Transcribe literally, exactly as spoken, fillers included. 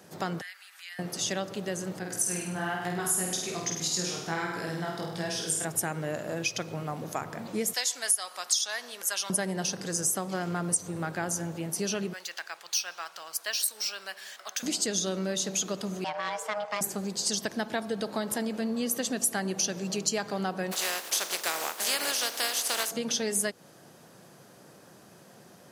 w pandemii, więc środki dezynfekcyjne, maseczki, oczywiście, że tak, na to też zwracamy szczególną uwagę. Jesteśmy zaopatrzeni, zarządzanie nasze kryzysowe, mamy swój magazyn, więc jeżeli będzie taka potrzeba, to też służymy. Oczywiście, że my się przygotowujemy, ale sami Państwo widzicie, że tak naprawdę do końca nie, nie jesteśmy w stanie przewidzieć, jak ona będzie przebiegała. Wiemy, że też coraz większe jest